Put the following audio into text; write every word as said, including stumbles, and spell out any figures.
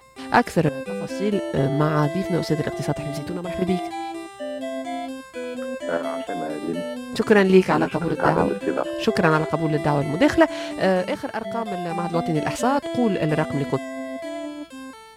أكثر تفاصيل مع ضيفنا أستاذ الاقتصاد حمزي تونة. مرحبا بيك. شكرا لك على قبول الدعوة. شكرا على قبول الدعوة والمداخلة. آخر أرقام المعهد الوطني للإحصاء تقول الرقم اللي كنت